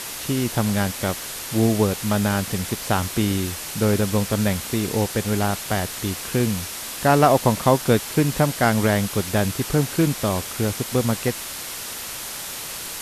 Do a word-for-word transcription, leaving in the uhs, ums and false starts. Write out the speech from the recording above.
ที่ทำงานกับ Woolworths มานานถึงสิบสามปีโดยดำรงตำแหน่ง ซี อี โอ เป็นเวลาแปดปีครึ่งการลาออกของเขาเกิดขึ้นท่ามกลางแรงกดดันที่เพิ่มขึ้นต่อเครือซุปเปอร์มาร์เก็ต